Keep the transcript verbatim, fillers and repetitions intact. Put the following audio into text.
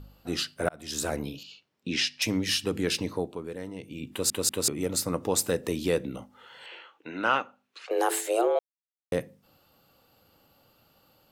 radiš, radiš za njih. I čim više dobiješ njihovo povjerenje i to, to, to jednostavno postajete jedno. Na, na filmu je